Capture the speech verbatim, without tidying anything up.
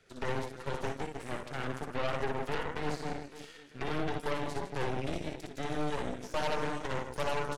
Today, because they didn't have time to go out, they were very busy doing the things that they needed to do and following their following